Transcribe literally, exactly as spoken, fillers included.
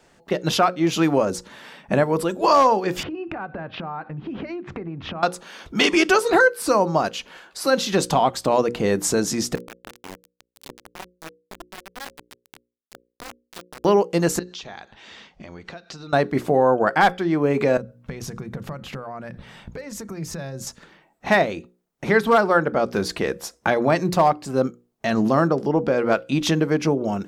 getting the shot usually was. And everyone's like, whoa, if he got that shot and he hates getting shots, maybe it doesn't hurt so much. So then she just talks to all the kids, says these little innocent chat. And we cut to the night before, where after Ewing basically confronts her on it, basically says, hey, here's what I learned about those kids. I went and talked to them and learned a little bit about each individual one.